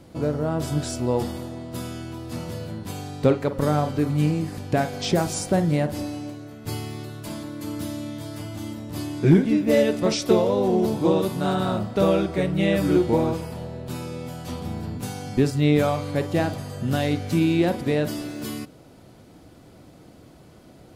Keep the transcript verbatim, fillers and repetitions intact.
много разных слов, только правды в них так часто нет. Люди верят во что угодно, только не в любовь. Без нее хотят найти ответ.